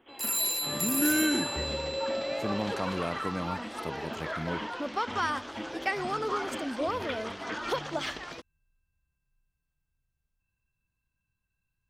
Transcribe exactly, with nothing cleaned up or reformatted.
Nu! Ik vind hem een kandelaar, kom jongen. Stop, ik trek hem op. Maar papa, ik kan gewoon nog ondersteboven. Hopla.